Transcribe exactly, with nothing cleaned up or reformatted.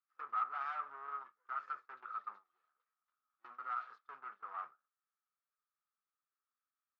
से भागा है वो चौसठ से भी खत्म हो गया। ये मेरा स्टैंडर्ड जवाब है।